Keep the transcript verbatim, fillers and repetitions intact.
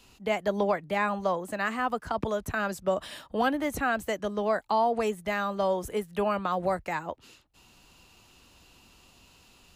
that the Lord downloads. And I have a couple of times, but one of the times that the Lord always downloads is during my workout.